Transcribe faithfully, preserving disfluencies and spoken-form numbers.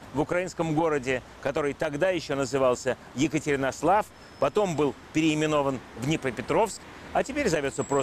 в украинском городе, который тогда еще назывался Екатеринослав, потом был переименован в Днепропетровск, а теперь зовется просто